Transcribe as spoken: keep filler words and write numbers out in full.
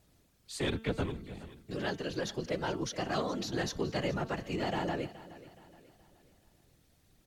Ser Catalunya. Nosaltres l'escoltem al Buscar Raons, l'escoltarem a partir d'ara a la vegada.